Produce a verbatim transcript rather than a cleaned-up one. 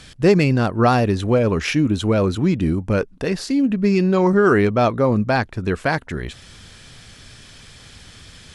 They may not ride as well or shoot as well as we do, but they seem to be in no hurry about going back to their factories.